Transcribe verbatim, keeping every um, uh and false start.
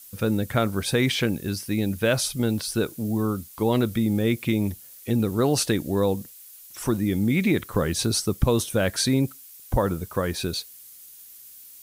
in the conversation is the investments that we're going to be making in the real estate world for the immediate crisis, the post-vaccine part of the crisis.